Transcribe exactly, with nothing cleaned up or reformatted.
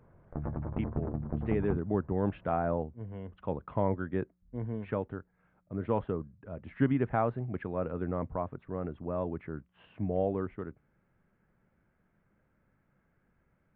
people stay there. They're more dorm style. Mm-hmm. It's called a congregate mm-hmm. shelter. Um, there's also uh, distributive housing, which a lot of other nonprofits run as well, which are smaller sort of